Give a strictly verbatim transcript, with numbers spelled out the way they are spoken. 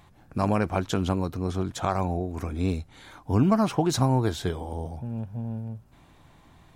나만의 발전상 같은 것을 자랑하고 그러니 얼마나 속이 상하겠어요. 음흠.